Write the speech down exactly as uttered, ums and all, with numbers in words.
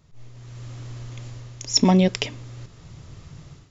с монетки